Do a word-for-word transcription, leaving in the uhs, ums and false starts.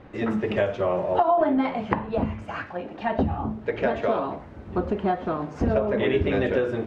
It's the catch-all. Oh, and that, yeah, exactly, the catch-all. The catch-all. What's a catch-all? So anything that doesn't